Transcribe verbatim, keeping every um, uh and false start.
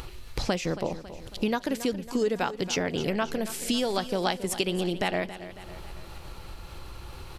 pleasurable. You're not going to feel good about the journey. You're not going to feel like your life is getting any better.